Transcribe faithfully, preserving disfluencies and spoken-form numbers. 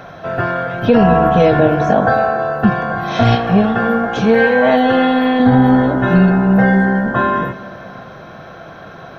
He don't even care about himself. He don't care.